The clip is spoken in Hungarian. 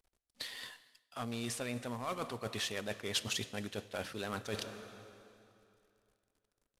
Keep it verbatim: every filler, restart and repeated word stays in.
Ami szerintem a hallgatókat is érdekli, és most itt megütötte a fülemet, hogy